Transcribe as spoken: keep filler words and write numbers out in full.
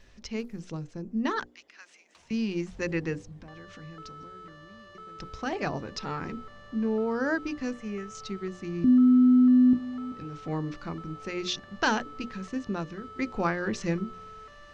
take his lesson, not because he sees that it is better for him to learn to read than to play all the time, nor because he is to receive in the form of compensation, but because his mother requires him